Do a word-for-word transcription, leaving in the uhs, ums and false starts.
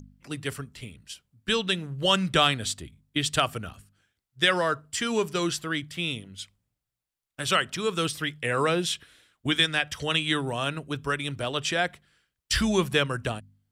different teams. Building one dynasty is tough enough. There are two of those three teams, sorry, two of those three eras within that twenty-year run with Brady and Belichick. Two of them are done.